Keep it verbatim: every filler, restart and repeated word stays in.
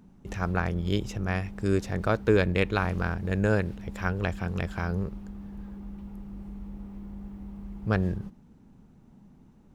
ไทม์ไลน์อย่างนี้ใช่ไหมคือฉันก็เตือนเดดไลน์มาเนิ่นๆหลายครั้งหลายครั้งหลายครั้งมัน